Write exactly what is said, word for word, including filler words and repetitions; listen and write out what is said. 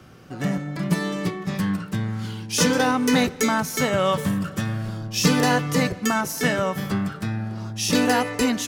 Then, should I make myself? Should I take myself? Should I pinch